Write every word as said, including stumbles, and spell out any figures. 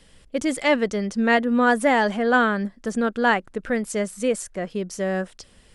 "It is evident Mademoiselle Helene does not like the Princess Ziska," he observed.